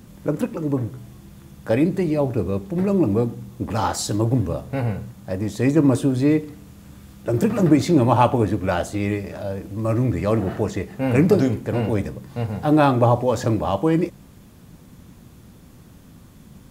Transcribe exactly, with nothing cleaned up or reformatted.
lamtrik langbang karinta yaudaba pumlang langba glass amagumba adi seja masuji lamtrik langba ising ama hapaga ju glass marung de yaudaba pose karinta kano oidaba angang ba hapo asang ba hapo ni